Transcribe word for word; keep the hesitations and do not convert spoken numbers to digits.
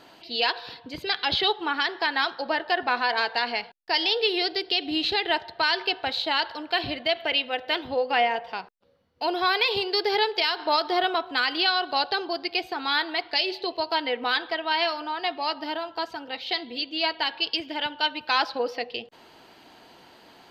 किया, जिसमें अशोक महान का नाम उभर कर बाहर आता है। कलिंग युद्ध के भीषण रक्तपात के पश्चात उनका हृदय परिवर्तन हो गया था। उन्होंने हिंदू धर्म त्याग बौद्ध धर्म अपना लिया और गौतम बुद्ध के समान में कई स्तूपों का निर्माण करवाया। उन्होंने बौद्ध धर्म का संरक्षण भी दिया ताकि इस धर्म का विकास हो सके।